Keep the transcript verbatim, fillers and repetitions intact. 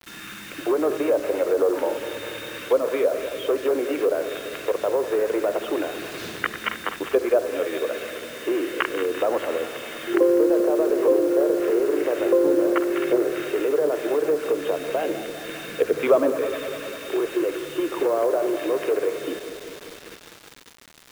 Buenos días, señor Del Olmo. Buenos días, soy Johnny Dígoras, portavoz de Ribatasuna. Usted dirá, señor Dígoras. Sí, eh, vamos a ver. Usted acaba de comentar que Ribatasuna eh, celebra las muertes con champán. Efectivamente. Pues le exijo ahora mismo que rectifique.